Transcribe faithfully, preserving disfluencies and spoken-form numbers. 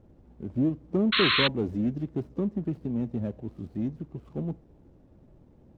viu tantas obras hídricas, tanto investimento em recursos hídricos, como